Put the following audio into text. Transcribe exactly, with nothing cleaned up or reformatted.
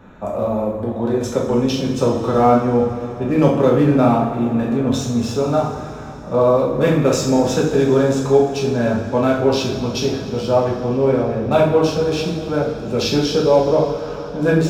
bo gorenjska bolnišnica v Kranju edino pravilna in edino smiselna. Vem, da smo vse tri gorenjske občine po najboljših močeh državi ponujali najboljše rešitve za širše dobro. Zdaj